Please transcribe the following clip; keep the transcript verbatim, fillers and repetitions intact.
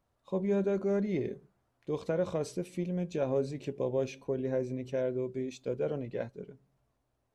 خب یادگاریه. دختره خواسته فیلم جهازی که باباش کلی هزینه کرده و بهش داده رو نگه داره.